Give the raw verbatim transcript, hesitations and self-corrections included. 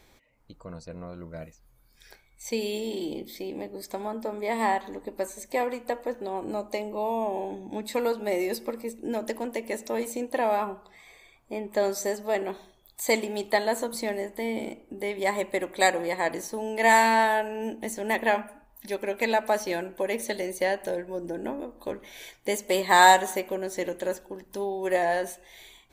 y conocer nuevos lugares. Sí, sí, me gusta un montón viajar. Lo que pasa es que ahorita pues no, no tengo mucho los medios porque no te conté que estoy sin trabajo. Entonces, bueno, se limitan las opciones de, de viaje, pero claro, viajar es un gran, es una gran, yo creo que la pasión por excelencia de todo el mundo, ¿no? Con despejarse, conocer otras culturas,